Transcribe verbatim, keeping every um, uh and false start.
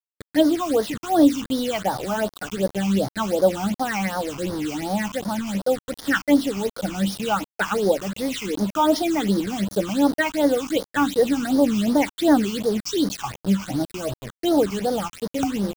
那因为我是中文系毕业的，我要考这个专业，那我的文化呀、我的语言呀这方面都不差，但是我可能需要把我的知识、高深的理论怎么样掰开揉碎，让学生能够明白这样的一种技巧，你可能需要。所以我觉得老师根据你